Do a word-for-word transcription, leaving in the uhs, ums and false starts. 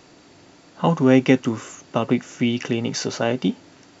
how do I get to Public Free Clinic Society